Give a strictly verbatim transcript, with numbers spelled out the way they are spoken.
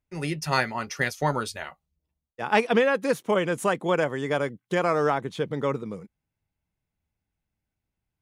lead time on Transformers now. Yeah, I, I mean, at this point, it's like, whatever. You got to get on a rocket ship and go to the moon.